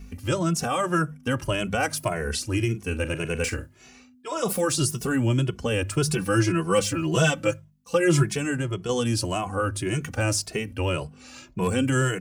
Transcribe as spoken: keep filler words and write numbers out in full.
villains. However, their plan backfires, leading to the adventure. Doyle forces the three women to play a twisted version of Russian roulette, but Claire's regenerative abilities allow her to incapacitate Doyle. Mohinder